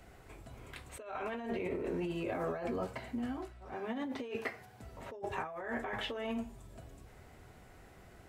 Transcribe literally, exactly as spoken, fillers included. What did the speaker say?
So I'm gonna do the uh, red look now. I'm gonna take full power actually.